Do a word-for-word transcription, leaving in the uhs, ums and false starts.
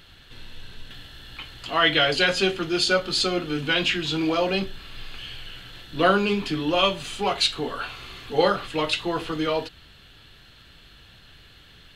Alright guys, that's it for this episode of Adventures in Welding. Learning to love flux core, or flux core for the all